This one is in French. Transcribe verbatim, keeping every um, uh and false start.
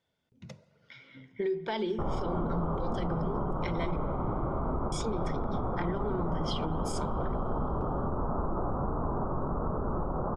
Le palais forme un pentagone à l'allure symétrique, à l'ornementation simple.